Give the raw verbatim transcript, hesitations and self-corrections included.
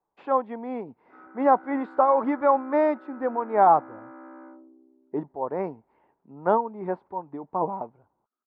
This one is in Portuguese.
compaixão de mim. Minha filha está horrivelmente endemoniada. Ele, porém, não lhe respondeu palavra.